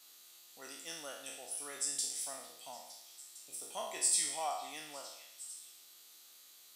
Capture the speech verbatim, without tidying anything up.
where the inlet nipple threads into the front of the pump. If the pump gets too hot, the inlet